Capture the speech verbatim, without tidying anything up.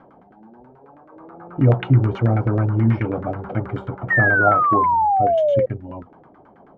Yockey was rather unusual among thinkers of the far right wing post-Second World.